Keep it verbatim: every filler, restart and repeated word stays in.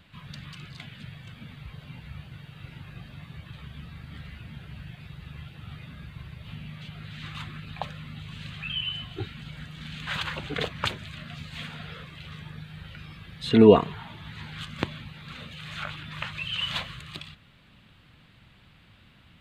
Seluang.